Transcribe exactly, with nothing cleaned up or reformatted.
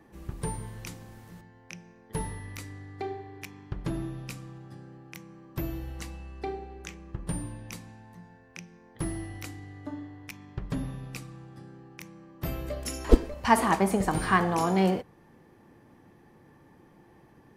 ภาษาเป็นสิ่งสำคัญเนาะใน